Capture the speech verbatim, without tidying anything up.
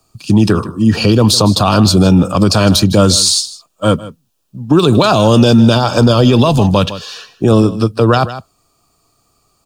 you can either, you hate him sometimes, and then other times he does uh, really well, and then that, and now you love him. But, you know, the, the rap